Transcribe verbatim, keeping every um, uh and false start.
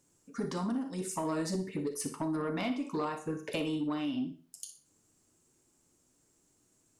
predominantly follows and pivots upon the romantic life of Penny Wayne.